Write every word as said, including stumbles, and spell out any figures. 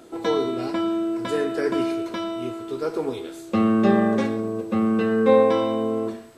コードが全体で弾くということだと思います。